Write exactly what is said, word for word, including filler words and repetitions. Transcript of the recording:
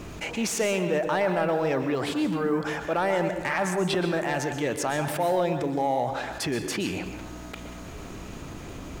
He's saying that I am not only a real Hebrew, but I am as legitimate as it gets. I am following the law to a T.